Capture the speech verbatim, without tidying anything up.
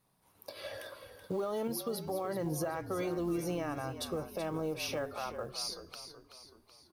Williams was born in Zachary, Louisiana, to a family of sharecroppers.